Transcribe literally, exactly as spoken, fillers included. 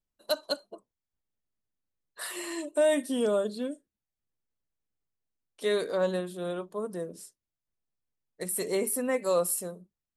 Ai, que ódio. Que, eu- olha, eu juro por Deus. Esse, esse negócio.